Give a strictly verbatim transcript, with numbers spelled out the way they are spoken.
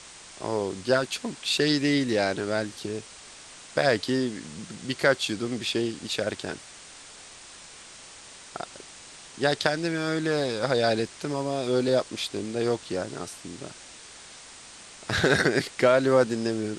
O ya çok şey değil yani belki. Belki birkaç yudum bir şey içerken. Ya kendimi öyle hayal ettim ama öyle yapmışlığım da yok yani aslında. Galiba dinlemiyorum.